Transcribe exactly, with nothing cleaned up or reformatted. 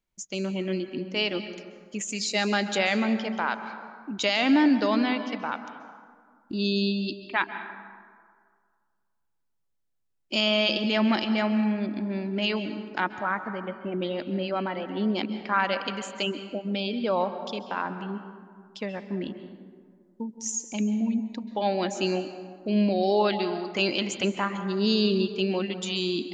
tem no Reino Unido inteiro, que se chama German Kebab. German Doner Kebab. E, cara, é, ele é, uma, ele é um, um meio... A placa dele assim, é meio, meio amarelinha. Cara, eles têm o melhor kebab que eu já comi. Putz, é muito bom, assim, o, o molho. Tem, eles têm tahine, tem molho de...